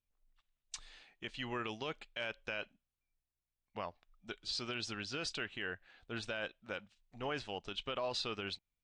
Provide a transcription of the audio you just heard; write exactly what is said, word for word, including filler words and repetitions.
If you were to look at that, well, th so there's the resistor here, there's that, that noise voltage, but also there's